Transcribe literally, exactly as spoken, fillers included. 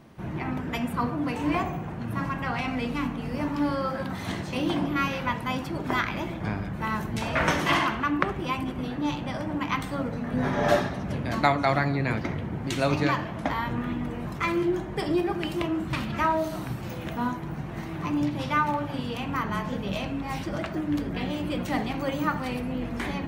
Em đánh sáu vùng bạch huyết. Xong bắt đầu em lấy ngải cứu em hơ cái hình hai bàn tay trụ lại đấy. À. Và đấy khoảng năm phút thì anh ấy thấy nhẹ đỡ, xong lại ăn cơm được bình thường. Đau đau răng như nào chị? Bị lâu em chưa? Bạn, à, anh tự nhiên lúc ấy em cảm đau. Vâng. Anh ấy thấy đau thì em bảo là thì để em chữa thử cái diện chuẩn em vừa đi học về thì xem.